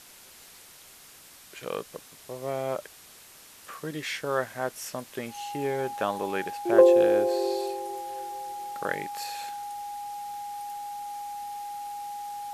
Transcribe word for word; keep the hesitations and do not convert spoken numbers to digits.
Pretty sure I had something here. Download latest patches. Great.